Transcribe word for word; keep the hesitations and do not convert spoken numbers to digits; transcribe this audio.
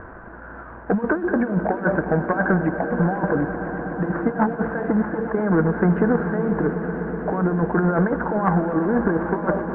O motorista de um Corsa com placas de Cosmópolis descia a rua sete de setembro, no sentido centro, quando no cruzamento com a rua Luiz Lefort,